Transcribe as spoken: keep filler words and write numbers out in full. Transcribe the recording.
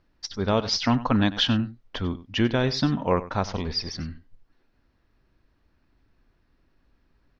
without a strong connection to Judaism or Catholicism.